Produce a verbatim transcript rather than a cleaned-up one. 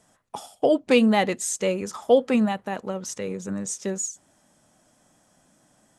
hoping that it stays, hoping that that love stays. And it's just,